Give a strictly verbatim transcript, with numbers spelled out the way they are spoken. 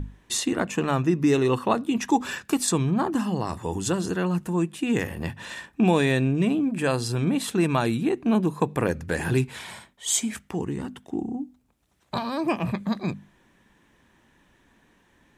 Syra, čo nám vybielil chladničku, keď som nad hlavou zazrela tvoj tieň. Moje ninja zmysly ma jednoducho predbehli. Si v poriadku?